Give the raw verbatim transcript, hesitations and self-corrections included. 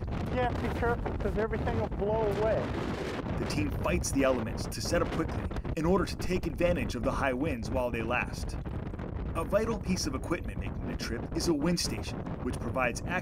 You have to be careful because everything will blow away. The team fights the elements to set up quickly in order to take advantage of the high winds while they last. A vital piece of equipment making the trip is a wind station, which provides access